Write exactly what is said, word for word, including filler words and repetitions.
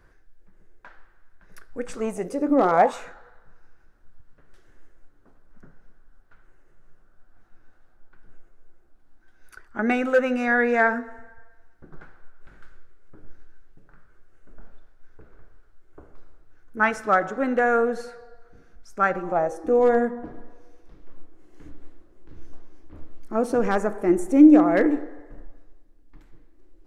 which leads into the garage. Our main living area. Nice large windows, sliding glass door. Also has a fenced-in yard.